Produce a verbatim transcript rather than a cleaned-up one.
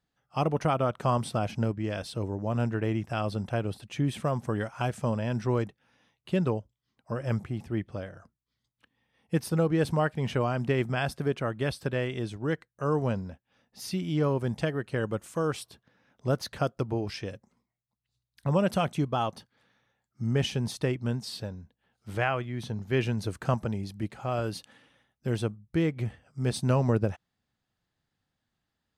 audibletrial.com slash no BS. Over one hundred eighty thousand titles to choose from for your iPhone, Android, Kindle, or M P three player. It's the No B S Marketing Show. I'm Dave Mastovich. Our guest today is Rick Irwin, C E O of IntegraCare. But first, let's cut the bullshit. I want to talk to you about mission statements and values and visions of companies because there's a big misnomer that